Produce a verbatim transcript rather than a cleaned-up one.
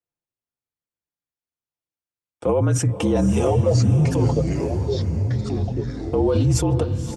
فهو ماسك يعني هو ماسك سلطة. هو ليه سلطة